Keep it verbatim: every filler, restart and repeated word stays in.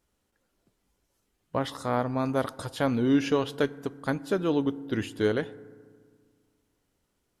Баш каармандар качан өбүшө баштайт деп канча жолу күттүрүштү эле.